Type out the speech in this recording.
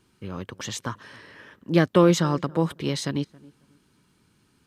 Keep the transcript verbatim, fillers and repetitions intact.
sijoituksesta, ja toisaalta pohtiessani